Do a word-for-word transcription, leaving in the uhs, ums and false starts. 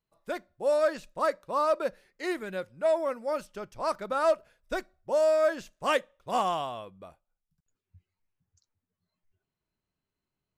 Thick Boys Fight Club, even if no one wants to talk about Thick Boys Fight Club.